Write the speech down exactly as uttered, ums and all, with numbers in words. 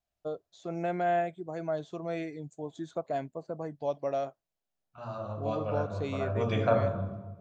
अ, सुनने में है कि भाई मैसूर में ये इंफोसिस का कैंपस है भाई बहुत बड़ा। हाँ वो बहुत भी बड़ा है, बहुत बहुत सही बड़ा है है वो देखने देखा में। मैंने।